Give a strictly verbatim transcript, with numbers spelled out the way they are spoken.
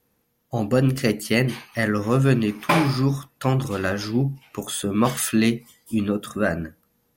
En bonne chrétienne, elle revenait toujours tendre la joue pour se morfler une autre vanne.